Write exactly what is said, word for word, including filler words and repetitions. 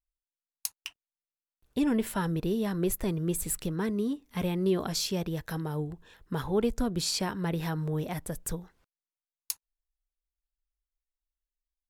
Ĩno nĩ bamĩrĩ ya Mister and Missus Kimani arĩa nĩo aciari a Kamau. Mahũrĩtwo mbica marĩ hamwe atatũ.